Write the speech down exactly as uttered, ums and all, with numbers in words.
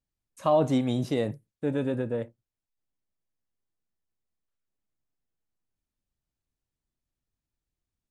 超级明显。对对对对对，